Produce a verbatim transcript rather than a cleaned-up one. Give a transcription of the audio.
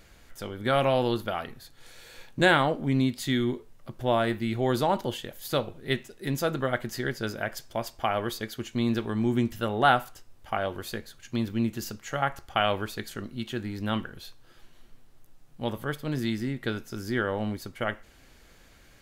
So we've got all those values. Now we need to apply the horizontal shift. So it's inside the brackets here, it says x plus pi over six, which means that we're moving to the left pi over six, which means we need to subtract pi over six from each of these numbers. Well, the first one is easy because it's a zero, and we subtract